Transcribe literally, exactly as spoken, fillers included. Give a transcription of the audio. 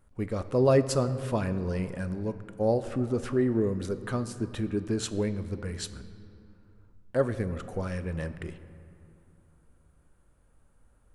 We got the lights on finally and looked all through the three rooms that constituted this wing of the basement. Everything was quiet and empty.